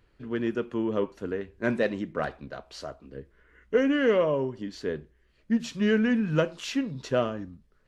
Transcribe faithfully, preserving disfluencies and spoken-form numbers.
Winnie the Pooh hopefully, and then he brightened up suddenly. "Anyhow," he said, "it's nearly luncheon time.